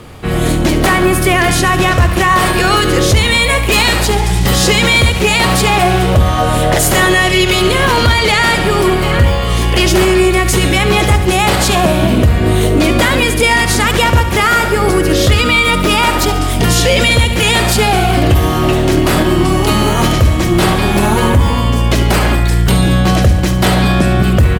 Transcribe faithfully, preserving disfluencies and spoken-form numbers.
Не сделать шаг, я по краю. Держи меня крепче, держи меня крепче. Останови меня, умоляю. Прижми меня к себе, мне так легче. Не дай мне сделать шаг, я по краю. Держи меня крепче, держи меня крепче.